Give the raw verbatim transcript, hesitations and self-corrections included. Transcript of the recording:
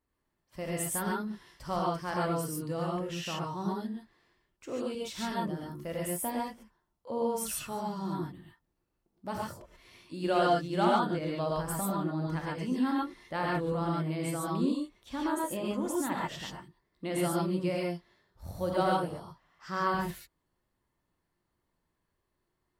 فرستم تا ترازودار شاهان، جوی چندم فرستد عذرخواهان. و خب ایرادگیران دلواپسان و منتقدین هم در دوران نظامی کم از امروز نداشتن. نظامی میگه خدایا حرف